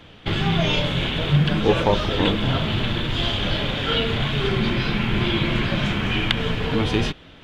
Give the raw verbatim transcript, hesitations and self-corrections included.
O foco. Não sei se